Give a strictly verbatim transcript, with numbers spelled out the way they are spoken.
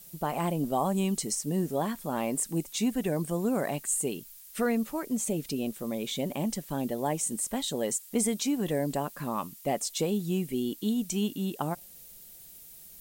by adding volume to smooth laugh lines with Juvederm Volure X C. For important safety information and to find a licensed specialist, visit Juvederm dot com. That's J U V E D E R